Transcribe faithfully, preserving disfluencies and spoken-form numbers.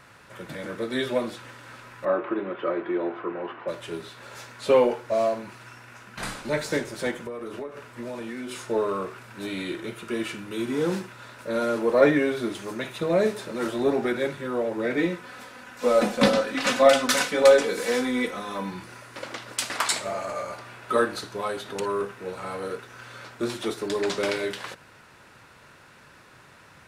container, but these ones are pretty much ideal for most clutches. So um, next thing to think about is what you want to use for the incubation medium. And what I use is vermiculite, and there's a little bit in here already, but uh, you can buy vermiculite at any um, uh, garden supply store will have it. This is just a little bag.